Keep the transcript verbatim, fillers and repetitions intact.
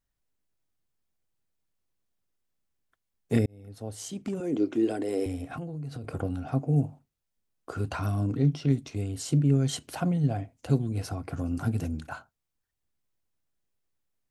네, 그래서 십이월 육 일 날에 한국에서 결혼을 하고, 그 다음 일주일 뒤에 십이월 십삼 일 날 태국에서 결혼하게 됩니다.